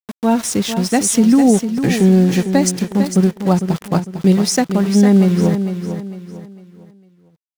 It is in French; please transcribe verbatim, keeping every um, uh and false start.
voir ces choses-là, c'est lourd. Je, je peste contre le poids parfois, mais le sac en lui-même est lourd.